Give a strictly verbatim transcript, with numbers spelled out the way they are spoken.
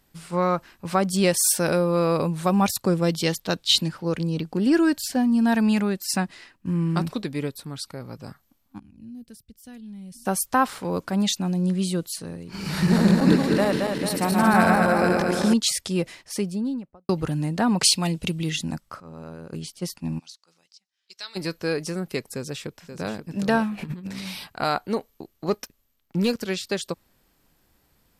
в воде, с, в морской воде остаточный хлор не регулируется, не нормируется. Откуда берется морская вода? Ну, это специальный состав, конечно, она не везется. Да, да, то есть она химические соединения подобранные, да, максимально приближены к естественной морской воде. И там идет дезинфекция за счет да? Да. А, ну, вот некоторые считают, что